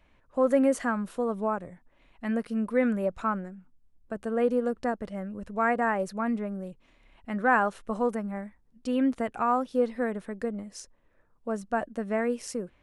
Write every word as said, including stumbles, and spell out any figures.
holding his helm full of water, and looking grimly upon them. But the lady looked up at him with wide eyes wonderingly, and Ralph, beholding her, deemed that all he had heard of her goodness was but the very sooth.